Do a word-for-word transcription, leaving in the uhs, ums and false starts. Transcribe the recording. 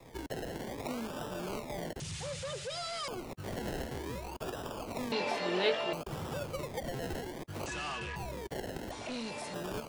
It's liquid. Solid. It's liquid.